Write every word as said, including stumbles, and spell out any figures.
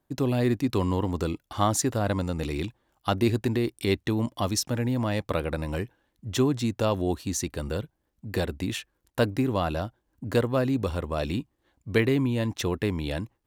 ആയിരത്തി തൊള്ളായിരത്തി തൊണ്ണൂറ് മുതൽ ഹാസ്യതാരമെന്ന നിലയിൽ അദ്ദേഹത്തിന്റെ ഏറ്റവും അവിസ്മരണീയമായ പ്രകടനങ്ങൾ ജോ ജീതാ വോഹി സിക്കന്ദർ, ഗർദിഷ്, തക്ദീർവാല, ഗർവാലി ബഹർവാലി, ബഡേ മിയാൻ ചോട്ടെ മിയാൻ